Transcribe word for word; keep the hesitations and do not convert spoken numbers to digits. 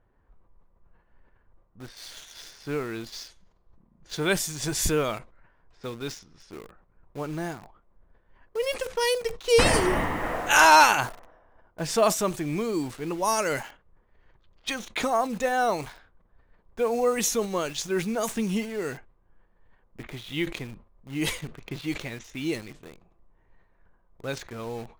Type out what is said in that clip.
The sewer is... So this is the sewer. So this is the sewer. What now? We need to find the key! Ah! I saw something move in the water. Just calm down. Don't worry so much. There's nothing here. Because you can... you because you can't see anything. Let's go